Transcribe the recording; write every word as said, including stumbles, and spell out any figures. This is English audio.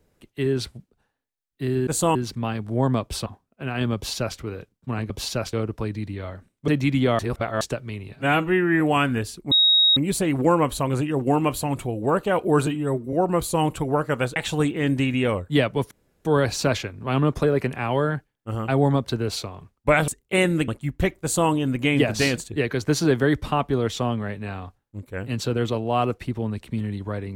is is, the song. is my warm-up song, and I am obsessed with it. When I'm obsessed, I go to play D D R. But D D R, Stepmania. Now, let me rewind this. When you say warm-up song, is it your warm-up song to a workout, or is it your warm-up song to a workout that's actually in D D R? Yeah, but for a session. When I'm going to play like an hour, uh-huh. I warm up to this song. But it's in the, like you pick the song in the game yes. to dance to. Yeah, because this is a very popular song right now. Okay. And so there's a lot of people in the community writing